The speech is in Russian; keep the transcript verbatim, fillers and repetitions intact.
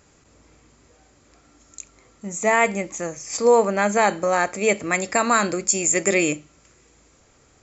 задница слово назад была ответом а не команда уйти из игры